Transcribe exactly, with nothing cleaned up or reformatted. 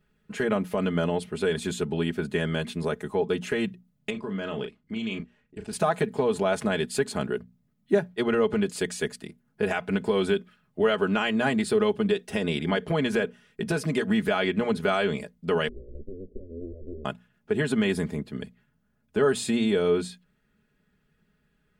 trade on fundamentals per se. It's just a belief, as Dan mentions, like a cult. They trade incrementally, meaning if the stock had closed last night at six hundred, yeah, it would have opened at six sixty. It happened to close it wherever, nine ninety, so it opened at ten eighty. My point is that it doesn't get revalued. No one's valuing it the right way. But here's the amazing thing to me. There are C E Os